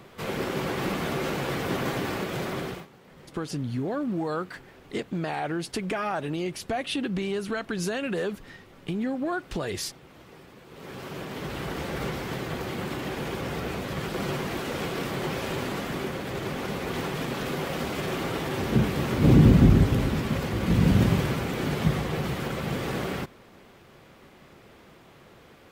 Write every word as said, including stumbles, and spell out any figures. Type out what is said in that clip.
Person, your work, it matters to God, and he expects you to be his representative in your workplace.